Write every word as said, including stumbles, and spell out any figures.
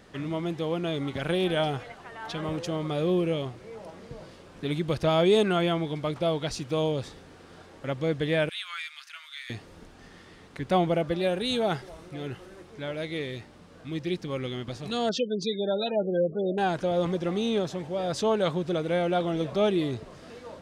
En un momento bueno de mi carrera, ya mucho más maduro, el equipo estaba bien, nos habíamos compactado casi todos para poder pelear arriba y demostramos que, que estamos para pelear arriba. Y bueno, la verdad que muy triste por lo que me pasó. No, yo pensé que era larga, pero después de nada, estaba a dos metros míos, son jugadas solas, justo la otra vez hablaba con el doctor y